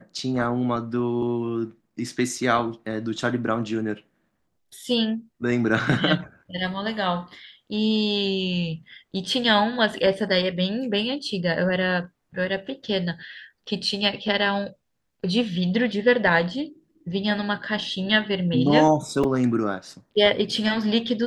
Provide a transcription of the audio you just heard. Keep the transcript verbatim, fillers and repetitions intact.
tinha uma do especial é, do Charlie Brown júnior Sim, Lembra? era mó legal. E, e tinha umas, essa daí é bem, bem antiga, eu era, eu era pequena, que tinha, que era um de vidro de verdade, vinha numa caixinha vermelha Nossa, eu lembro essa. e, é- e tinha uns líquidos